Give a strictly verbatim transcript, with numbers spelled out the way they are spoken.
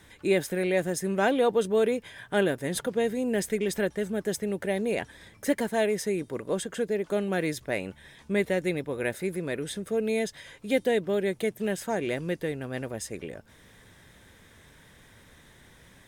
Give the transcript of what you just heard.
Η Αυστραλία θα συμβάλλει όπως μπορεί, αλλά δεν σκοπεύει να στείλει στρατεύματα στην Ουκρανία, ξεκαθάρισε η Υπουργός Εξωτερικών Μαρίς Πέιν, μετά την υπογραφή διμερούς συμφωνίας για το εμπόριο και την ασφάλεια με το Ηνωμένο Βασίλειο.